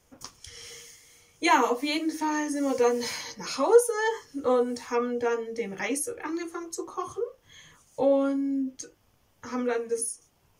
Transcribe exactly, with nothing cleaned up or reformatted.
Ja, auf jeden Fall sind wir dann nach Hause und haben dann den Reis angefangen zu kochen und haben dann das